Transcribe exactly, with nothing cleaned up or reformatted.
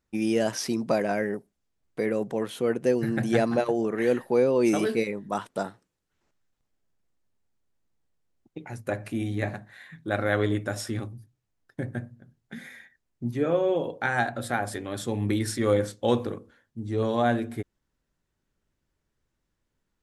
mi vida sin parar, pero por suerte un día me aburrió el juego y ¿Sabes? dije, basta. Hasta aquí ya la rehabilitación. Yo, ah, o sea, si no es un vicio, es otro. Yo al que